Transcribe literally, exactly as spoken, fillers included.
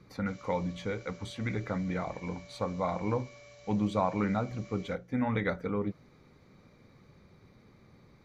Se nel codice è possibile cambiarlo, salvarlo od usarlo in altri progetti non legati all'originale.